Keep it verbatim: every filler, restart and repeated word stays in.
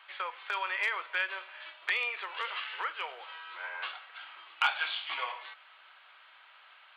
So filling the air was better than Beans' original one. Man, I just, you know.